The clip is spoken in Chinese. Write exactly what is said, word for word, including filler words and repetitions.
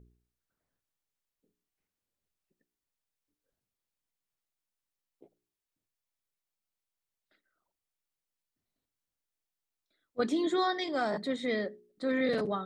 我听说那个就是就是网